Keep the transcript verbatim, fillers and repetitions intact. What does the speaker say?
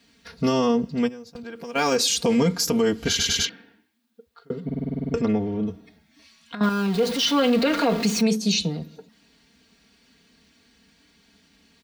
Но мне на самом деле понравилось, что мы с тобой пришли к этому выводу. А, я слушала не только пессимистичные.